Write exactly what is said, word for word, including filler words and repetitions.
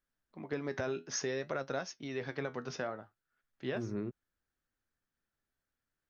como que el metal cede para atrás y deja que la puerta se abra. ¿Pillas? Ujú.